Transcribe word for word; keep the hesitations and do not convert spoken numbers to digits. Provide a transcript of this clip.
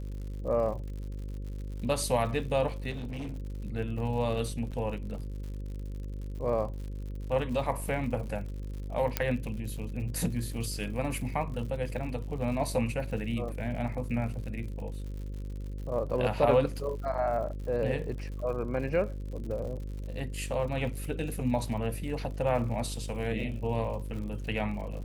اه. بس وعديت بقى، رحت لمين؟ للي هو اسمه طارق ده. اه. طارق ده حرفيا بهدلني. اول حاجه انتروديوس انتروديوس يور سيلف، وانا مش محضر بقى الكلام ده كله، انا اصلا مش رايح تدريب، اه. فاهم؟ انا حاطط ان انا مش رايح تدريب خلاص. اه. طب آه، الطارق ده اللي حاولت. هو ايه؟ اتش ار مانجر ولا؟ اتش ار، ما جنب- في- اللي في المصنع ده، في واحد تبع المؤسسه بقى، ايه اللي هو في التجمع ده.